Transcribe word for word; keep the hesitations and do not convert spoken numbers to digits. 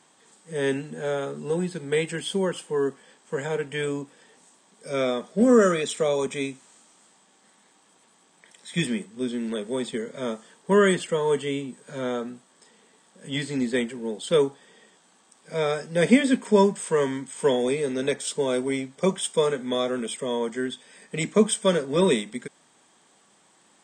And uh, Louie's a major source for, for how to do uh, horary astrology. Excuse me, losing my voice here. Uh, horary astrology um, using these ancient rules. So, uh, now here's a quote from Frawley on the next slide, where he pokes fun at modern astrologers, and he pokes fun at Lilly because